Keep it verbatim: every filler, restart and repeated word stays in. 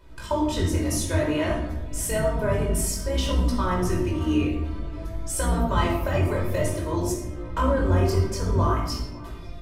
Cultures in Australia celebrate in special times of the year. Some of my favourite festivals are related to light.